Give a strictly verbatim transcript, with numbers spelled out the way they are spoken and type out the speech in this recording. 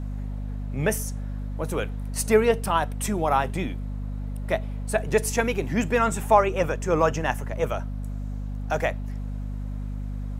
mis, what's the word? Stereotype to what I do. Okay, so just to show me again, who's been on safari ever to a lodge in Africa, ever? Okay.